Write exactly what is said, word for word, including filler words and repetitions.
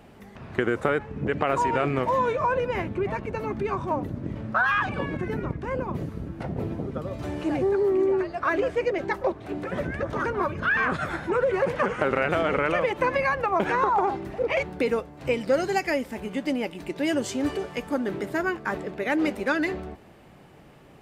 Que te está desparasitando. ¡Uy, Oliver! ¡Que me está quitando los piojos! ¡Ay! ¡Me está tirando los pelos! ¿Qué me está? Alice, que me está... ¡Coge el móvil! ¡Ah! ¡No, no, ya! El reloj, el reloj. ¡Que me está pegando bocado! Pero el dolor de la cabeza que yo tenía aquí, que todavía lo siento, es cuando empezaban a pegarme tirones.